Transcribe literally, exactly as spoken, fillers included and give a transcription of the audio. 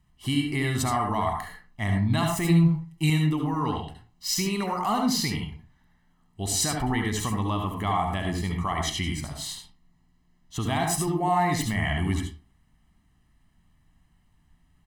He is our rock, and nothing in the world, seen or unseen, will separate us from the love of God that is in Christ Jesus. So that's the wise man who is